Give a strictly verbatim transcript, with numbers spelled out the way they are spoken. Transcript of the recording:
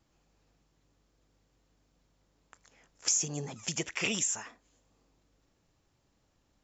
все ненавидят криса